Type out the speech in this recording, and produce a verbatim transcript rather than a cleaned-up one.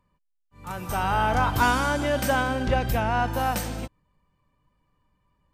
Antara Anyer dan Jakarta